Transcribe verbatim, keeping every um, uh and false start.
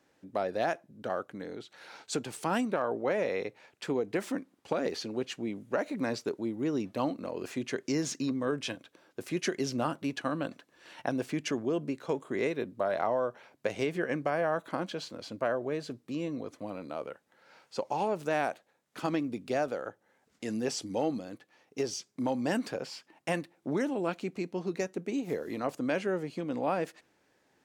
by that dark news. So to find our way to a different place in which we recognize that we really don't know, the future is emergent, the future is not determined, and the future will be co-created by our behavior and by our consciousness and by our ways of being with one another. So all of that coming together in this moment is momentous, and we're the lucky people who get to be here. You know, if the measure of a human life